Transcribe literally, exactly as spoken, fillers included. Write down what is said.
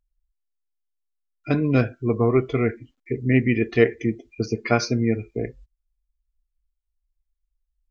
In the laboratory, it may be detected as the Casimir effect.